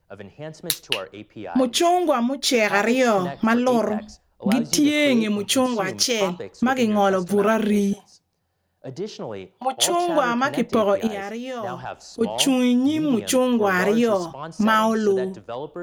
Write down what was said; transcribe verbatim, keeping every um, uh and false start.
Muchungwa muche ario maloro gitienge muchungwa achiel maging'olo burari. Muchungwa makiporo i ario ochunyi muchungwa ario maolu.